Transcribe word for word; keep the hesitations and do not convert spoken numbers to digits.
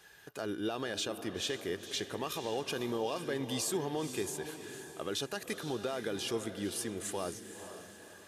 על למה ישבתי בשקט כשכמה חברות שאני מעורב בהן גייסו המון כסף, אבל שתקתי כמו דג על שווי גיוסי מופרז.